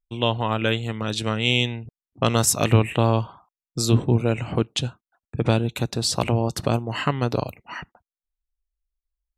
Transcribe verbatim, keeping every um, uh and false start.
الله عليهم أجمعين و نسأل الله ظهور الحجة به برکت صلوات بر محمد و آل محمد.